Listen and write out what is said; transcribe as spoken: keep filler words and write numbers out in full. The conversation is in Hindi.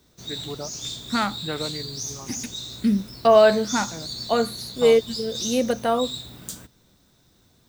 हाँ जगह नहीं मिलती। और हाँ और फिर ये बताओ